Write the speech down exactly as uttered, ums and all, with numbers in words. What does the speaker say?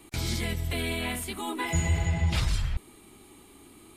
G P S Gourmet.